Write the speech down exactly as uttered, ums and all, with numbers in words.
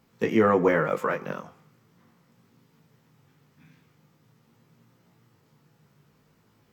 that you're aware of right now?